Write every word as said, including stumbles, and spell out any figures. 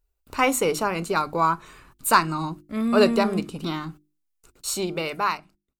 歹势少年这条歌赞哦，嗯、我就点入去听，是袂歹。